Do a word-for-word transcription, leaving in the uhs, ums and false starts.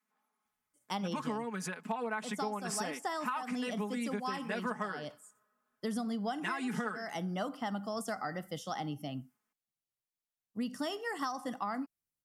And the Book of Romans, Paul would actually it's go on to say, how can they believe if they've never heard? Diets. There's only one gram of sugar and no chemicals or artificial anything. Reclaim your health and arm